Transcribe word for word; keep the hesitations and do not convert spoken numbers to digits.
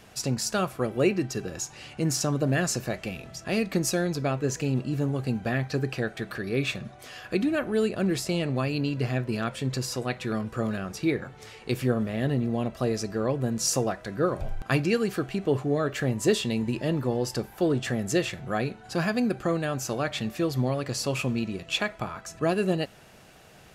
stuff related to this in some of the Mass Effect games. I had concerns about this game even looking back to the character creation. I do not really understand why you need to have the option to select your own pronouns here. If you're a man and you want to play as a girl, then select a girl. Ideally for people who are transitioning, the end goal is to fully transition, right? So having the pronoun selection feels more like a social media checkbox rather than a